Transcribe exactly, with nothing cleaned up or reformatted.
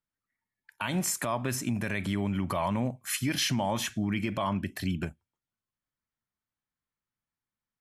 Einst gab es in der Region Lugano vier schmalspurige Bahnbetriebe.